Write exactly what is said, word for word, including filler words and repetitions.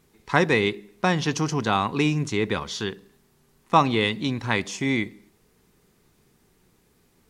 台北办事处处长厉英杰表示，放眼印太区域，